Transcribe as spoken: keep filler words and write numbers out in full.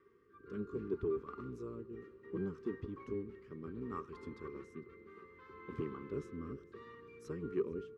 Dann kommt eine doofe Ansage und nach dem Piepton kann man eine Nachricht hinterlassen. Und wie man das macht, zeigen wir euch